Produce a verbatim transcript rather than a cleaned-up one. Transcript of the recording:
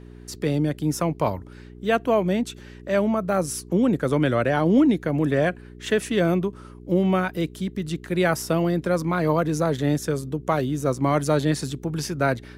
C P M aqui em São Paulo. E atualmente é uma das únicas, ou melhor, é a única mulher chefiando uma equipe de criação entre as maiores agências do país, as maiores agências de publicidade.